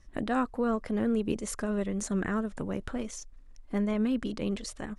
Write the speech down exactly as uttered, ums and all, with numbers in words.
A dark well can only be discovered in some out-of-the-way place, and there may be dangers there.